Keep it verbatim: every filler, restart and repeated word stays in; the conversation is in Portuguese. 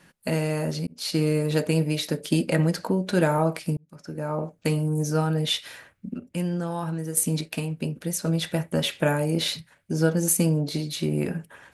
Eh, a gente já tem visto aqui é muito cultural aqui em Portugal, tem zonas enormes, assim, de camping, principalmente perto das praias, zonas, assim, de de